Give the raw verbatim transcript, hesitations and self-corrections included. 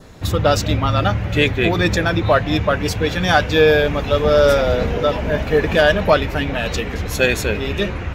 एक सौ दस टीमां दा ना ठीक ठीक ਉਹਦੇ ਚ ਇਹਨਾਂ ਦੀ ਪਾਰਟੀ ਪਾਰਟਿਸਿਪੇਸ਼ਨ ਹੈ ਅੱਜ मतलब खेड के आए ना क्वालीफाइंग मैच एक सही सही ठीक है।